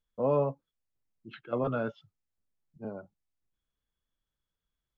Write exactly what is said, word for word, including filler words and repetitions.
Só e ficava nessa. É.